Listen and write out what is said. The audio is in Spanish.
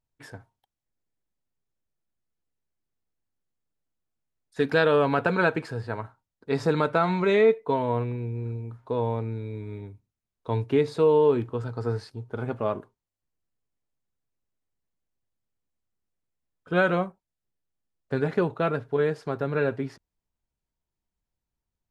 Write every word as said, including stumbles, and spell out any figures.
Alexa. Sí, claro, Matambre a la pizza se llama. Es el matambre con, con, con queso y cosas, cosas así. Tendrás que probarlo. Claro, tendrás que buscar después matambre a la pizza.